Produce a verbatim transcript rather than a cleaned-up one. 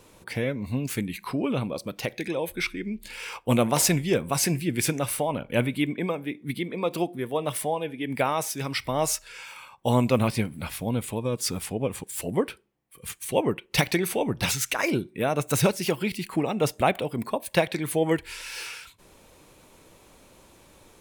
Okay, mhm, finde ich cool. Dann haben wir erstmal Tactical aufgeschrieben. Und dann, was sind wir? Was sind wir? Wir sind nach vorne. Ja, wir geben immer, wir, wir geben immer Druck. Wir wollen nach vorne, wir geben Gas, wir haben Spaß. Und dann hat ihr nach vorne, vorwärts, äh, forward, forward? Forward, Tactical Forward. Das ist geil. Ja, das, das hört sich auch richtig cool an. Das bleibt auch im Kopf. Tactical Forward.